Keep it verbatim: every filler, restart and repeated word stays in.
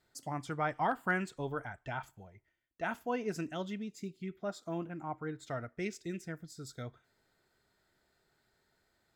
Sponsored by our friends over at Daft Boy. Daft Boy is an L G B T Q plus owned and operated startup based in San Francisco